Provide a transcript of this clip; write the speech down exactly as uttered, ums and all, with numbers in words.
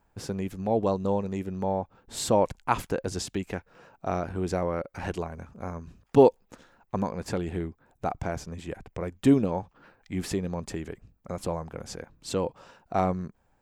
and even more well known and even more sought after as a speaker, uh, who is our headliner. Um, but I'm not going to tell you who that person is yet. But I do know you've seen him on T V, and that's all I'm going to say. So um,